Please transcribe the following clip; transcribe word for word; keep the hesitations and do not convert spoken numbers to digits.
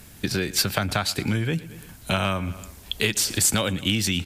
It's a, it's a fantastic movie. Um, it's it's not an easy